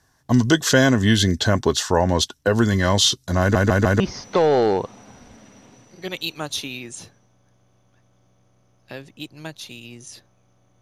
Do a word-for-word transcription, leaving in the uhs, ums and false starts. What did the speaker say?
I'm a big fan of using templates for almost everything else, and I don't... I, I, I don't... Stole. I'm gonna eat my cheese. I've eaten my cheese.